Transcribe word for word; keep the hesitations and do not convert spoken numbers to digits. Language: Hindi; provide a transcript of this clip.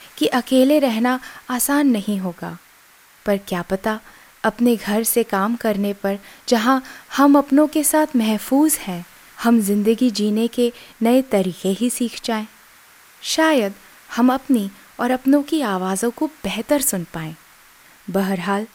कि अकेले रहना आसान नहीं होगा, पर क्या पता अपने घर से काम करने पर, जहाँ हम अपनों के साथ महफूज हैं, हम जिंदगी जीने के नए तरीके ही सीख जाएं। शायद हम अपनी और अपनों की आवाज़ों को बेहतर सुन पाएं। बहरहाल